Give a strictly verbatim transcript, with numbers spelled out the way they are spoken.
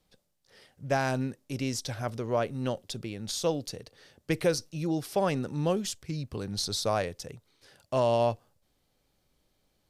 than it is to have the right not to be insulted. Because you will find that most people in society are